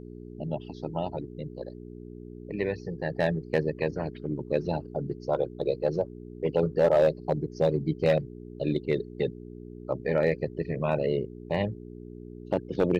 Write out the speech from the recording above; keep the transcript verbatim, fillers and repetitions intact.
لما حصرناها واحد اتنين تلاته، اللي بس انت هتعمل كذا كذا، هتقول له كذا، هتحدد سعر الحاجه كذا. إيه طب انت ايه رايك احدد سعر دي كام؟ قال لي كده كده. طب ايه رايك اتفق معاه على ايه؟ فاهم؟ خدت خبره